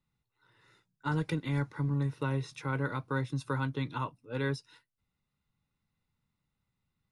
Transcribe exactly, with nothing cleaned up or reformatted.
Alaskan Air primarily flies charter operations for Hunting Outfitters.